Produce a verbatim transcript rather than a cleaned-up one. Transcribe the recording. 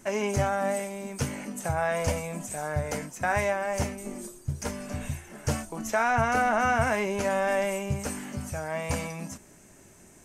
Time, time, time, time. Oh, time, time.